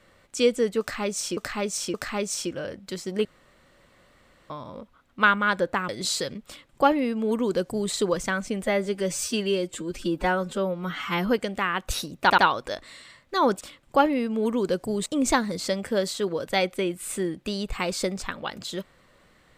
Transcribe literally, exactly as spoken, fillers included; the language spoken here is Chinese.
接着就开启开启开启了就是另呃妈妈的大人生。关于母乳的故事，我相信在这个系列主题当中我们还会跟大家提到的。那我关于母乳的故事印象很深刻，是我在这一次第一胎生产完之后，